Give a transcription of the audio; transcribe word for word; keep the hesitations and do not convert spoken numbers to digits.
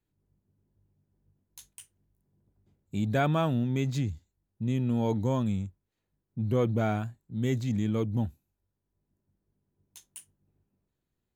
Ìdá márùn-ún méjì nínú ọgọ́rin dọ́gba méjìlélọ́gbọ̀n.